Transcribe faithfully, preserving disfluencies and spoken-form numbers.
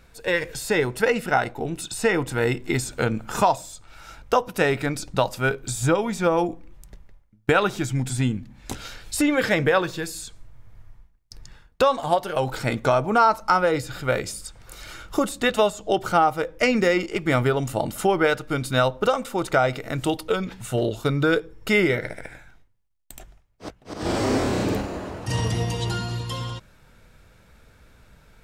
er C O twee vrijkomt. C O twee is een gas. Dat betekent dat we sowieso belletjes moeten zien. Zien we geen belletjes, dan had er ook geen carbonaat aanwezig geweest. Goed, dit was opgave één D. Ik ben Jan Willem van Voorbeter punt n l. Bedankt voor het kijken en tot een volgende keer.